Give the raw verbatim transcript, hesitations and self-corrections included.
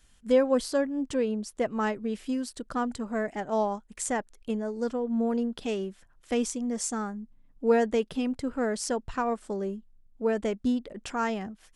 There were certain dreams that might refuse to come to her at all except in a little morning cave facing the sun, where they came to her so powerfully, where they beat a triumph